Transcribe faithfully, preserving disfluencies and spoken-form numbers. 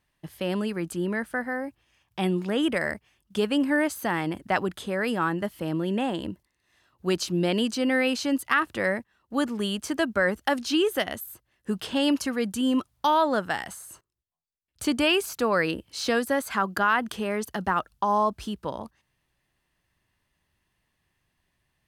a family redeemer for her, and later giving her a son that would carry on the family name, which many generations after would lead to the birth of Jesus, who came to redeem all of us. Today's story shows us how God cares about all people.